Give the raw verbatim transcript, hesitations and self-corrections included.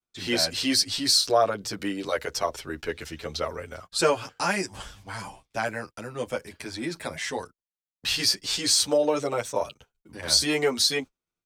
He's bad. he's he's slotted to be like a top three pick if he comes out right now. So I, wow, I don't I don't know if because he's kind of short. He's he's smaller than I thought. Yeah. Seeing him seeing